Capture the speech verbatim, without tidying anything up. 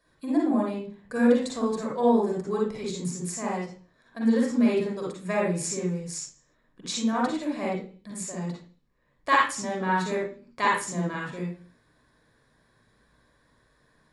In the morning, Gerda told her all that the wood pigeons had said, and the little maiden looked very serious. But she nodded her head and said, "That's no matter, that's no matter."